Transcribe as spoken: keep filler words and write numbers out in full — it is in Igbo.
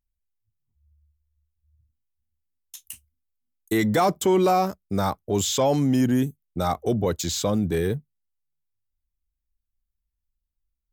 Ị gatụla na ụsọ mmiri na ụbọchị Sọnde?